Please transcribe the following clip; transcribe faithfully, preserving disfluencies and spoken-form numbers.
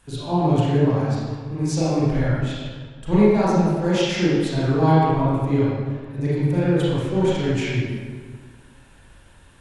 was almost realized when it suddenly perished. twenty thousand fresh troops had arrived upon the field, and the Confederates were forced to retreat.